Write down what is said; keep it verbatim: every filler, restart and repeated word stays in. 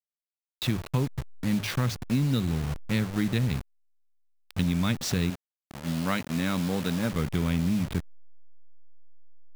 to hope and trust in the Lord every day. And you might say, right now more than ever do I need to